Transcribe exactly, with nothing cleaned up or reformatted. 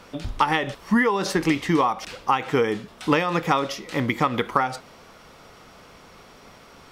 I had realistically two options. I could lay on the couch and become depressed,